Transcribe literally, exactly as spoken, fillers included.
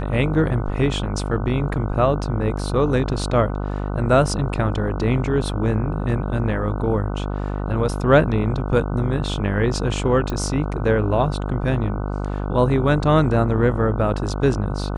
anger and impatience for being compelled to make so late a start, and thus encounter a dangerous wind in a narrow gorge, and was threatening to put the missionaries ashore to seek their lost companion, while he went on down the river about his business.